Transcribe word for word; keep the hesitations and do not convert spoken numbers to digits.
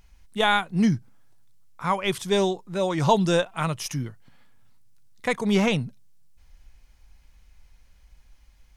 Ja, nu. Hou eventueel wel je handen aan het stuur. Kijk om je heen.